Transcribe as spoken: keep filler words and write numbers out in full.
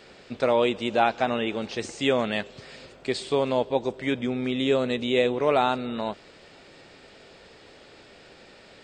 Introiti da canone di concessione, che sono poco più di un milione di euro l'anno.